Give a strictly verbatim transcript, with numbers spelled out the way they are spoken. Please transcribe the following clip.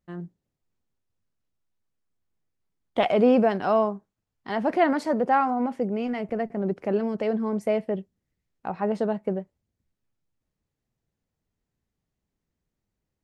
تقريبا اه. انا فاكره المشهد بتاعهم هما في جنينه كده كانوا بيتكلموا، تقريبا هو مسافر او حاجه شبه كده.